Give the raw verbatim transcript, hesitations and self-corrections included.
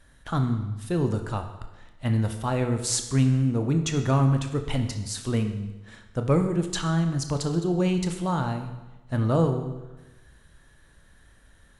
Come, fill the cup, and in the fire of spring the winter garment of repentance fling. The bird of time has but a little way to fly, and lo,